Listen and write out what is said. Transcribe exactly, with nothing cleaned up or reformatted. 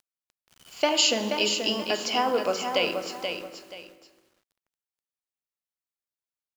Fashion is in a terrible state.